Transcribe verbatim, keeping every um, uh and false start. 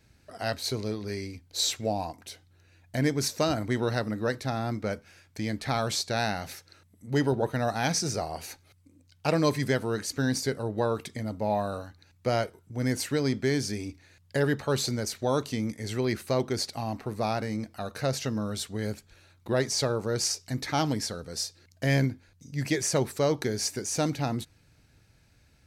absolutely swamped. And it was fun. We were having a great time, but the entire staff, we were working our asses off. I don't know if you've ever experienced it or worked in a bar, but when it's really busy, every person that's working is really focused on providing our customers with great service and timely service. And you get so focused that sometimes